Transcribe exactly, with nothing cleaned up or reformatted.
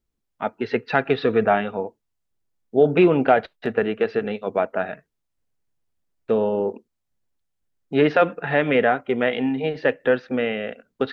आपकी शिक्षा की सुविधाएं हो, वो भी उनका अच्छे तरीके से नहीं हो पाता है। तो यही सब है मेरा कि मैं इन्हीं सेक्टर्स में कुछ